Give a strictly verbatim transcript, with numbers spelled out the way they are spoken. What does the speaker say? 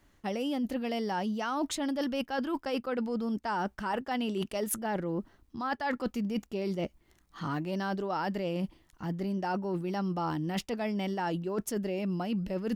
ಹಳೇ ಯಂತ್ರಗಳೆಲ್ಲ ಯಾವ್ ಕ್ಷಣದಲ್ ಬೇಕಾದ್ರೂ ಕೈಕೊಡ್ಬೋದೂಂತ ಕಾರ್ಖಾನೆಲಿ ಕೆಲ್ಸಗಾರ್ರು ಮಾತಾಡ್ಕೊತಿದ್ದಿದ್ ಕೇಳ್ದೆ. ಹಾಗೇನಾದ್ರೂ ಆದ್ರೆ ಅದ್ರಿಂದಾಗೋ ವಿಳಂಬ, ನಷ್ಟಗಳ್ನೆಲ್ಲ ಯೋಚ್ಸುದ್ರೆ ಮೈ ಬೆವರುತ್ತೆ.